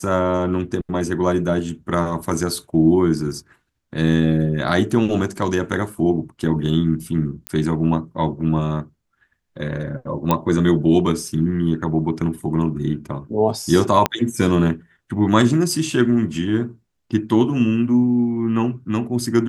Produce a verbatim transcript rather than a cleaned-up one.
a não ter mais regularidade para fazer as coisas. É, aí tem um momento que a aldeia pega fogo, porque alguém, enfim, fez alguma, alguma, é, alguma coisa meio boba assim e acabou botando fogo na aldeia e tal. E eu Nossa. tava pensando, né? Tipo, imagina se chega um dia que todo mundo não, não consiga